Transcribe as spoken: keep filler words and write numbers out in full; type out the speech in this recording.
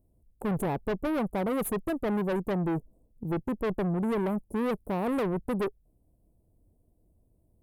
கொஞ்சம் அப்பப்போ என் கடையை சுத்தம் பண்ணி வை தம்பி. வெட்டி போட்ட முடியெல்லாம் கீழே காலில் ஒட்டுது.